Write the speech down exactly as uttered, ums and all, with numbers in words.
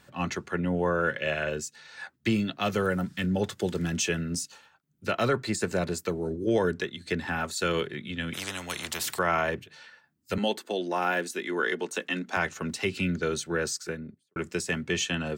entrepreneur, as being other in, in multiple dimensions. The other piece of that is the reward that you can have. So, you know, even in what you described, the multiple lives that you were able to impact from taking those risks and sort of this ambition of